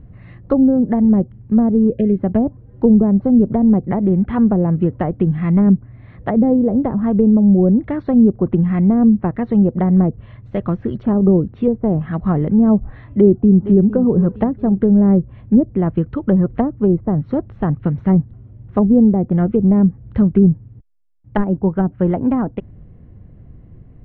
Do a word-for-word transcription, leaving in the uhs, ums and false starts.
Công nương Đan Mạch Marie Elizabeth cùng đoàn doanh nghiệp Đan Mạch đã đến thăm và làm việc tại tỉnh Hà Nam. Tại đây, lãnh đạo hai bên mong muốn các doanh nghiệp của tỉnh Hà Nam và các doanh nghiệp Đan Mạch sẽ có sự trao đổi, chia sẻ, học hỏi lẫn nhau để tìm kiếm cơ hội hợp tác trong tương lai, nhất là việc thúc đẩy hợp tác về sản xuất sản phẩm xanh. Phóng viên Đài Tiếng nói Việt Nam thông tin. Tại cuộc gặp với lãnh đạo tỉnh